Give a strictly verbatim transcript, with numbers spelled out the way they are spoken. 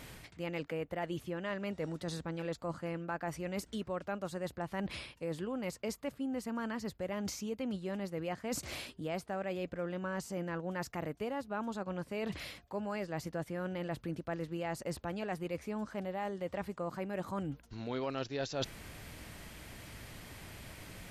día en el que tradicionalmente muchos españoles cogen vacaciones y por tanto se desplazan, es lunes. Este fin de semana se esperan siete millones de viajes y a esta hora ya hay problemas en algunas carreteras. Vamos a conocer cómo es la situación en las principales vías españolas. Dirección General de Tráfico, Jaime Orejón. Muy buenos días.